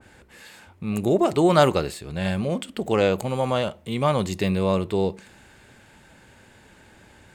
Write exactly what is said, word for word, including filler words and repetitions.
ごばどうなるかですよね。もうちょっとこれこのまま今の時点で終わると